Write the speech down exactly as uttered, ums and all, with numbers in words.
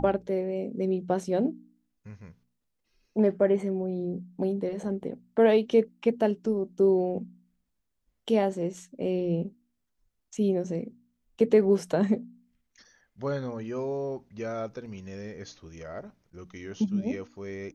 parte de, de mi pasión. Ujú. Me parece muy, muy interesante. Pero ¿y qué, qué tal tú, tú, qué haces? Eh, sí, no sé, ¿qué te gusta? Bueno, yo ya terminé de estudiar. Lo que yo Ujú. estudié fue